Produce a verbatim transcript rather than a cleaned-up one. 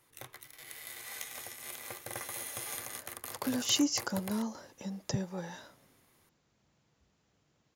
включить канал нтв